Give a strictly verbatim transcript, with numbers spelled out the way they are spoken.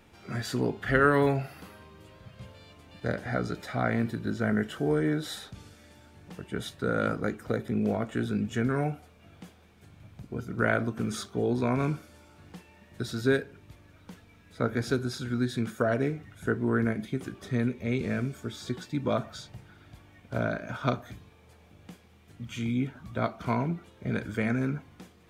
Nice little apparel that has a tie into designer toys, or just uh, like collecting watches in general, with rad looking skulls on them. This is it. So like I said, this is releasing Friday, February nineteenth at ten A M for sixty bucks. Uh, huck g dot com and at Vannon